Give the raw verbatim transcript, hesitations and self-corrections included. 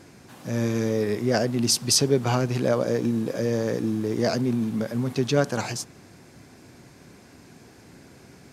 يعني بسبب هذه يعني المنتجات راح